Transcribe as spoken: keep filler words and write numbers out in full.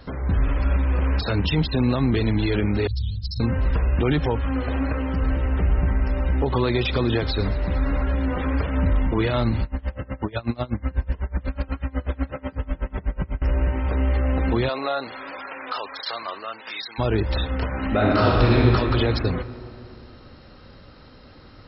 Sen kimsin lan benim yerimde? Lollipop. Okula geç kalacaksın. Uyan. Uyan lan. Uyan lan. Kalksana lan İzmarit. Ben kalk dedim mi kalkacaksın.